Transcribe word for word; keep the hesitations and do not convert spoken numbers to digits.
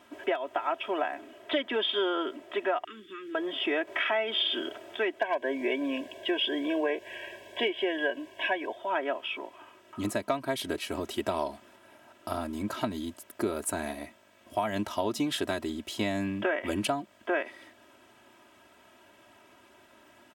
表达出来，这就是这个文学开始最大的原因，就是因为这些人他有话要说。您在刚开始的时候提到，呃，您看了一个在华人淘金时代的一篇文章，对。对